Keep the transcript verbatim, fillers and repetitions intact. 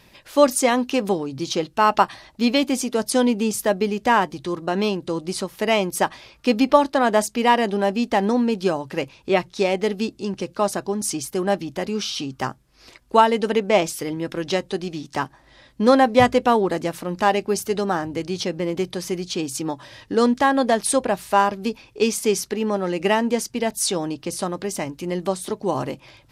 Forse anche voi, dice il Papa, vivete situazioni di instabilità, di turbamento o di sofferenza che vi portano ad aspirare ad una vita non mediocre e a chiedervi in che cosa consiste una vita riuscita. Quale dovrebbe essere il mio progetto di vita? Non abbiate paura di affrontare queste domande, dice Benedetto sedicesimo. Lontano dal sopraffarvi, esse esprimono le grandi aspirazioni che sono presenti nel vostro cuore.